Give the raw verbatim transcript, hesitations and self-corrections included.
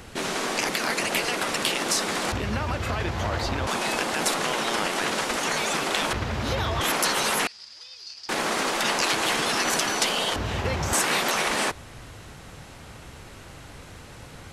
I gotta connect with the kids. And not my private parts, you know, that's for online, but what are you up to? Yo, I'm to the... But you're like thirteen. Exactly.